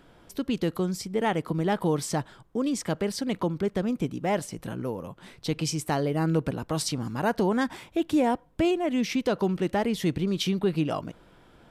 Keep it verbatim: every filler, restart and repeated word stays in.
Stupito è considerare come la corsa unisca persone completamente diverse tra loro. C'è chi si sta allenando per la prossima maratona e chi è appena riuscito a completare i suoi primi cinque chilometri.